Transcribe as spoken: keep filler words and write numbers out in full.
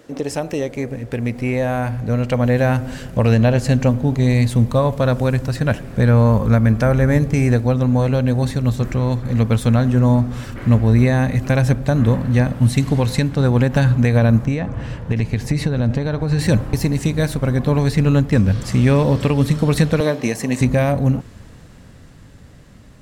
Interesante, ya que permitía de una otra manera ordenar el centro Ancú, que es un caos para poder estacionar, pero lamentablemente y de acuerdo al modelo de negocio, nosotros en lo personal yo no, no podía estar aceptando ya un cinco por ciento de boletas de garantía del ejercicio de la entrega de la concesión. ¿Qué significa eso para que todos los vecinos lo entiendan? Si yo otorgo un cinco por ciento de la garantía, significa un